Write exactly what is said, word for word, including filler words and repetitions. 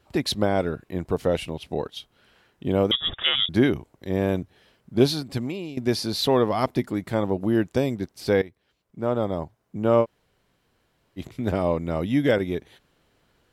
Tactics matter in professional sports. You know, they do. And this is, to me, this is sort of optically kind of a weird thing to say, no, no, no, no, no, no, you got to get